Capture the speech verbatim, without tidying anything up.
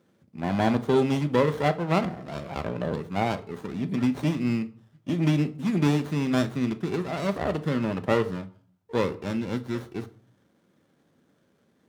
My mama told me you better shop around. Like, I don't know. It's not. It's you can be cheating. You can be you can be eighteen, nineteen. It's, it's all depending on the person. But and it's just it's